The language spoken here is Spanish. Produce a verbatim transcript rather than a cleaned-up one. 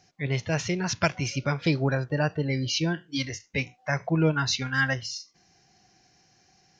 En estas cenas participan figuras de la televisión y el espectáculo nacionales.